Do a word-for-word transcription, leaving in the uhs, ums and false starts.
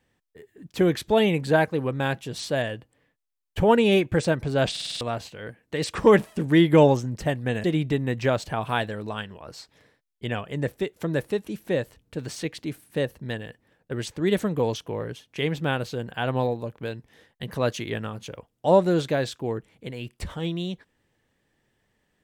to explain exactly what Matt just said, twenty-eight percent possession for Leicester. They scored three goals in ten minutes. City didn't adjust how high their line was. You know, in the from the fifty-fifth to the sixty-fifth minute, there was three different goal scorers: James Maddison, Ademola Lookman, and Kelechi Iheanacho. All of those guys scored in a tiny